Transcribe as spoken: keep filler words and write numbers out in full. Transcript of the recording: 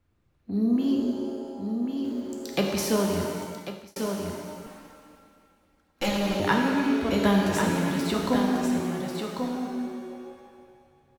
mi, mi episodio, episodio. Eh, algo muy importante, señores, yo como, señores, yo como